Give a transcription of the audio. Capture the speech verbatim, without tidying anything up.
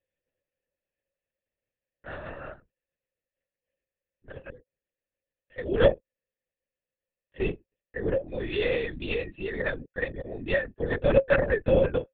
¿Seguro? Sí, seguro. Muy bien, bien, sí, el Gran Premio Mundial. Porque todos los carros de todos los